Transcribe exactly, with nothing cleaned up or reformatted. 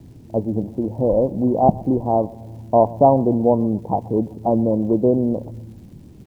As you can see here, we actually have our sound in one package, and then within